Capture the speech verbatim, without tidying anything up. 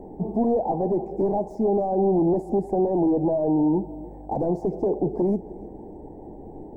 Vstupuje a vede k iracionálnímu, nesmyslnému jednání. Adam se chtěl ukrýt